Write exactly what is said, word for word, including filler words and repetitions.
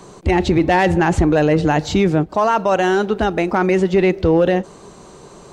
Tem atividades na Assembleia Legislativa, colaborando também com a mesa diretora